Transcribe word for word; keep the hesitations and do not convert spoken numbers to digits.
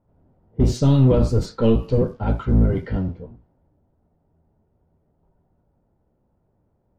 His son was the sculptor Acri Mericanto.